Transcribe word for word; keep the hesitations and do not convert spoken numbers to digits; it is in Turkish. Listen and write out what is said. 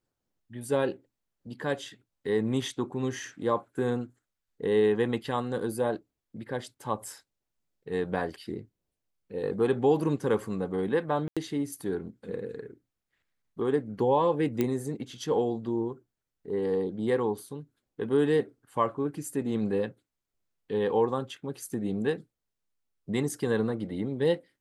güzel birkaç e, niş dokunuş yaptığın e, ve mekanına özel birkaç tat e, belki. E, böyle Bodrum tarafında böyle. Ben bir de şey istiyorum. E, böyle doğa ve denizin iç içe olduğu e, bir yer olsun. Ve böyle farklılık istediğimde, e, oradan çıkmak istediğimde deniz kenarına gideyim ve